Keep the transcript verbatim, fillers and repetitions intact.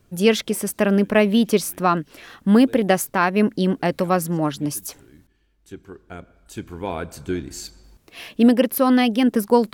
поддержки со стороны правительства. Мы предоставим им эту возможность. Иммиграционный агент из Gold